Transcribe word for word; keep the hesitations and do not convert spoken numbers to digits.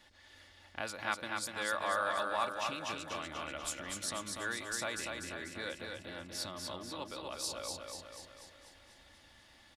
As it happens, there are a lot of changes going on at Upstream, some very exciting, very good, and some a little bit less so.